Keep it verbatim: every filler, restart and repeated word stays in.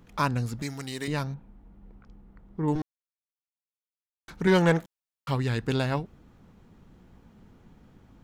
อ่านหนังสือพิมพ์วันนี้หรือยังรู้เรื่องนั้นข่าวใหญ่ไปแล้ว